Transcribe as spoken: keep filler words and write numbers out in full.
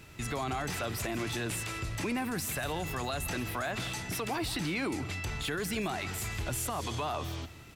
These go on our sub sandwiches. We never settle for less than fresh, so why should you? Jersey Mike's, a sub above.